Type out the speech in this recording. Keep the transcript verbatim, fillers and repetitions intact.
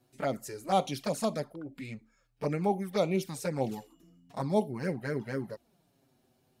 pravce. Znači šta sad da kupim? Pa ne mogu izgleda ništa sem ovog. A mogu, evo ga, evo ga, evo ga.